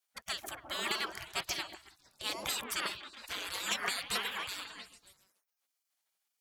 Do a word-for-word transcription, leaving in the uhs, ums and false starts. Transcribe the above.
ഫുട്ബോളിലും ക്രിക്കറ്റിലും എന്റെ അച്ഛന് ധാരാളം നേട്ടങ്ങളുണ്ട്.